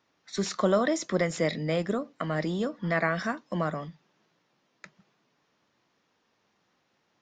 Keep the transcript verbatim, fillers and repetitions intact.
Sus colores pueden ser negro, amarillo, naranja o marrón.